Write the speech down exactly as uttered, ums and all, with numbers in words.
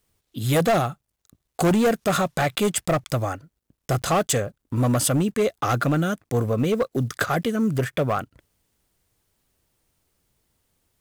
यदा कोरियर्तः प्याकेज् प्राप्तवान् तथा च मम समीपे आगमनात् पूर्वमेव उद्घाटितं दृष्टवान्।